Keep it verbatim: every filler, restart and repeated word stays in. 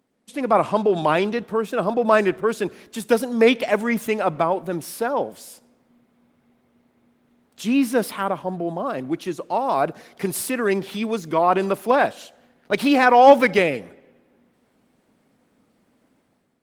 The thing about a humble-minded person, a humble-minded person just doesn't make everything about themselves. Jesus had a humble mind, which is odd considering he was God in the flesh. Like he had all the game.